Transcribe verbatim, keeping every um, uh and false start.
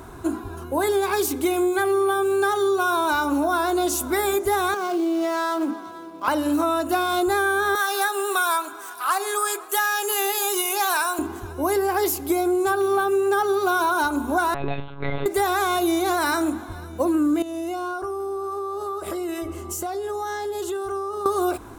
والعشق من الله من الله وانا شبيدايا عالهدانا يما عالودانية والعشق من الله من الله وانا شبيدايا أمي يا روحي سلوى لجروح